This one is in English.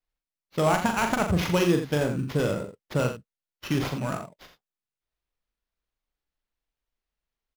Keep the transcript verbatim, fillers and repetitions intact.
So I, I kind of persuaded them to, to choose somewhere else.